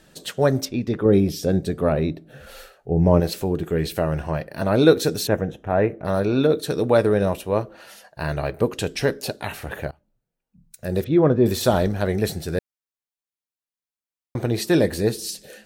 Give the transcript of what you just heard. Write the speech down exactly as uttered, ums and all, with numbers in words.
twenty degrees centigrade or minus four degrees Fahrenheit. And I looked at the severance pay and I looked at the weather in Ottawa and I booked a trip to Africa. And if you want to do the same, having listened to this, the company still exists.